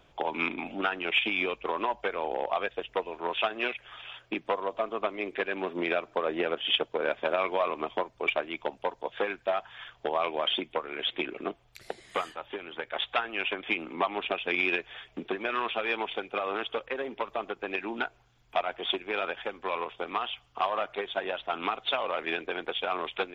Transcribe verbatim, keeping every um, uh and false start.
con un año sí y otro no, pero a veces todos los años, y por lo tanto también queremos mirar por allí a ver si se puede hacer algo, a lo mejor pues allí con porco celta o algo así por el estilo, ¿no? Plantaciones de castaños, en fin, vamos a seguir. Primero nos habíamos centrado en esto, era importante tener una para que sirviera de ejemplo a los demás. Ahora que esa ya está en marcha, ahora evidentemente serán los técnicos